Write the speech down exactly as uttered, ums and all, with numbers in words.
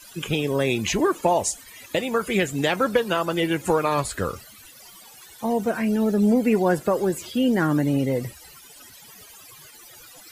Kane Lane. True or false? Eddie Murphy has never been nominated for an Oscar. Oh, but I know the movie was, but was he nominated?